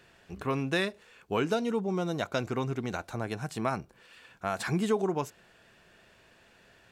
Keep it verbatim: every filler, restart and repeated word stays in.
그런데 월 단위로 보면은 약간 그런 흐름이 나타나긴 하지만 아, 장기적으로 봤을